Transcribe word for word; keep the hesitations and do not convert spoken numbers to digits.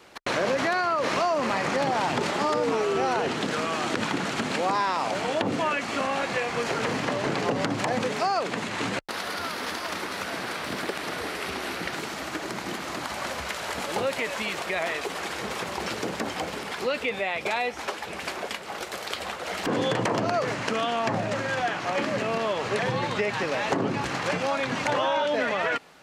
There they go! Oh my god! Oh my god! Wow! Oh my god, that was really cool. Oh! Look at these guys. Look at that, guys. Oh my god! I know. This is ridiculous. They won't even come out there.